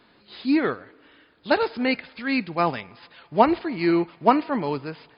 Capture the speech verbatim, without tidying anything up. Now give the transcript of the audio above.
Here, let us make three dwellings, one for you, one for Moses,